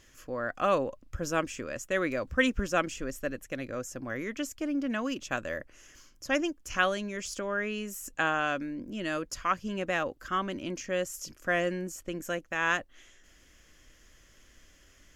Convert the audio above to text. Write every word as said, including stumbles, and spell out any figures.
for, oh, presumptuous. There we go. Pretty presumptuous that it's going to go somewhere. You're just getting to know each other. So I think telling your stories, um, you know, talking about common interests, friends, things like that.